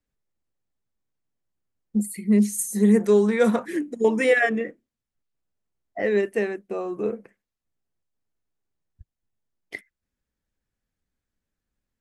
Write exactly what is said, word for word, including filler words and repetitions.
Senin süre doluyor. Doldu yani. Evet, evet, doldu.